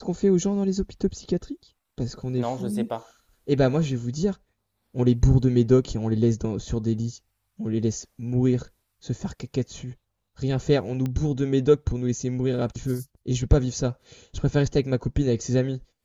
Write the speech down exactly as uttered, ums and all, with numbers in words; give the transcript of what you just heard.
ce qu'on fait aux gens dans les hôpitaux psychiatriques? Parce qu'on est Non, je fous. sais pas. Et bah moi je vais vous dire, on les bourre de médoc et on les laisse dans, sur des lits. On les laisse mourir, se faire caca dessus. Rien faire, on nous bourre de médoc pour nous laisser mourir à feu. Et je veux pas vivre ça. Je préfère rester avec ma copine, avec ses amis.